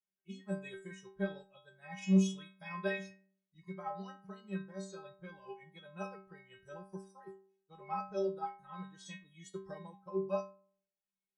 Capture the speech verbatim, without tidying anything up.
even the official pillow of the National Sleep Foundation. You can buy one premium best-selling pillow and get another premium pillow for free. Go to my pillow dot com and just simply use the promo code BUBBA.